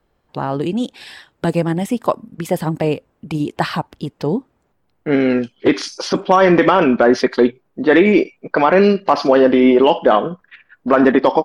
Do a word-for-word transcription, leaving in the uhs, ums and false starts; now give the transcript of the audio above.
lalu. Ini bagaimana sih kok bisa sampai di tahap itu? Hmm, it's supply and demand basically. Jadi kemarin pas semuanya di lockdown, belanja di toko